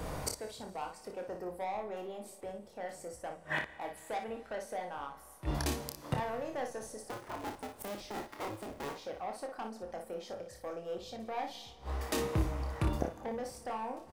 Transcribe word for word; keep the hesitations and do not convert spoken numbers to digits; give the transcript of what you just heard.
description box to get the Duval Radiant Spin Care System at seventy percent off. Not only does the system come with a facial cleansing brush, it also comes with a facial exfoliation brush, the pumice stone,